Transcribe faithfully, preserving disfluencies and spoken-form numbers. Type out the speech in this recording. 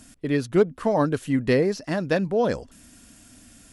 It is good corned a few days and then boiled.